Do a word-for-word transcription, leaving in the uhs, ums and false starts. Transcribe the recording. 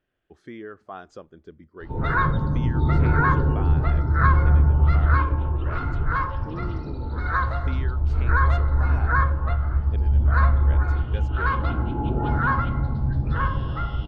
fear, find something to be grateful for. Fear can't survive in an environment of gratitude. Fear can't survive in an environment of gratitude. That's good.